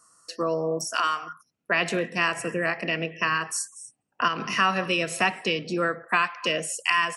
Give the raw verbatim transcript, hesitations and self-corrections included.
roles, um, graduate paths, other academic paths? Um, how have they affected your practice as